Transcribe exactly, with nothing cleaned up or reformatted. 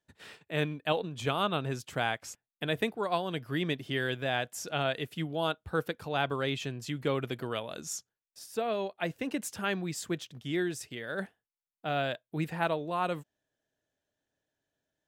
and Elton John on his tracks. And I think we're all in agreement here that uh, if you want perfect collaborations, you go to the Gorillaz. So I think it's time we switched gears here. Uh, we've had a lot of